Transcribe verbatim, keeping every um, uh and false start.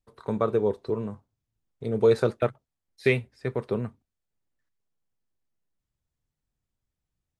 combate por turno. Y no puedes saltar. Sí, sí, es por turno.